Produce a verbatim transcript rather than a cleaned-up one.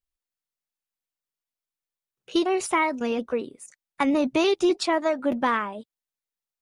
Peter sadly agrees, and they bid each other goodbye.